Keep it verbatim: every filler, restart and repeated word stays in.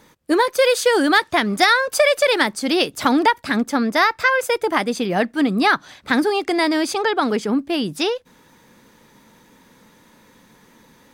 음악추리쇼 음악탐정 추리추리 맞추리 정답 당첨자 타월 세트 받으실 열 분은요. 방송이 끝난 후 싱글벙글쇼 홈페이지